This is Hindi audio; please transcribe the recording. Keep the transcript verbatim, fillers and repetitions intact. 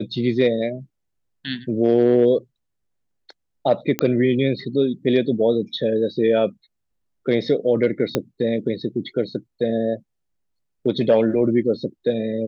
चीजें हैं हम्म। वो आपके कन्वीनियंस के तो के लिए तो बहुत अच्छा है। जैसे आप कहीं से ऑर्डर कर सकते हैं, कहीं से कुछ कर सकते हैं, कुछ डाउनलोड भी कर सकते हैं,